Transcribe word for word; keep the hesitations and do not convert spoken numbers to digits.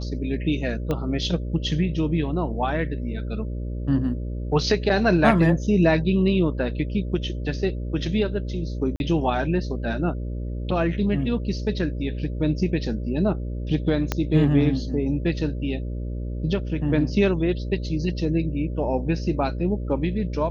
Possibility है तो हमेशा कुछ भी जो भी हो ना वायर्ड दिया करो। हम्म हम्म। उससे क्या है ना, हाँ मैं लेटेंसी लैगिंग नहीं होता है, क्योंकि कुछ जैसे कुछ भी अगर चीज कोई भी जो वायरलेस होता है ना, तो अल्टीमेटली हम्म वो किस पे चलती है, फ्रीक्वेंसी पे चलती है ना, फ्रीक्वेंसी पे, हम्म वेव्स हम्म पे, इन पे चलती है। तो जब हम्म हम्म फ्रीक्वेंसी और वेव्स पे चीजें चलेंगी तो ऑब्वियस सी बात है वो कभी भी ड्रॉप